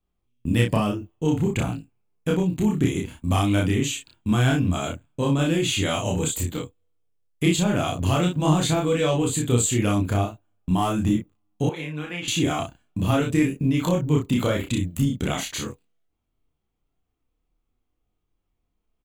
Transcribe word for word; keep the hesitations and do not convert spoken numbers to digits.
নেপাল ও ভুটান এবং পূর্বে বাংলাদেশ, মায়ানমার ও মালয়েশিয়া অবস্থিত। এছাড়া ভারত মহাসাগরে অবস্থিত শ্রীলঙ্কা, মালদ্বীপ ও ইন্দোনেশিয়া ভারতের নিকটবর্তী কয়েকটি দ্বীপ রাষ্ট্র।